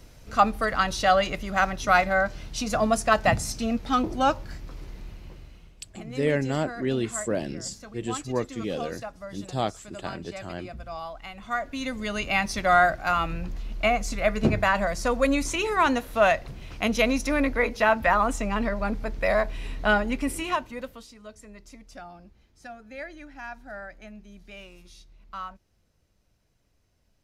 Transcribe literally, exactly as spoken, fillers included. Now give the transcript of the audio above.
Comfort on Shelly if you haven't tried her. She's almost got that steampunk look. They are not really friends. So they just work to together and talk from time to time. Of it all. And Heartbeater really answered our um, answered everything about her. So when you see her on the foot, and Jenny's doing a great job balancing on her one foot there, uh, you can see how beautiful she looks in the two-tone. So there you have her in the beige. Um,